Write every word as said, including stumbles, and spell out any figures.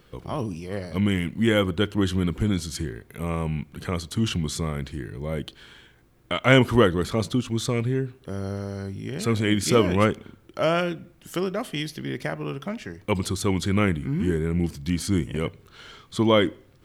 Oh, yeah. I mean, we have a Declaration of Independence is here. Um, the Constitution was signed here. Like, I, I am correct, right? The Constitution was signed here? Uh, yeah. seventeen eighty-seven, yeah. right? Uh, Philadelphia used to be the capital of the country. Up until seventeen ninety. Mm-hmm. Yeah, then it moved to D C. Yeah. Yep. So, like,